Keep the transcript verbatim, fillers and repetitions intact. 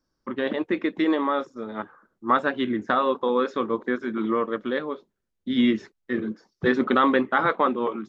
porque hay gente que tiene más, ah, más agilizado todo eso, lo que es el- los reflejos, y es, es- es su gran ventaja cuando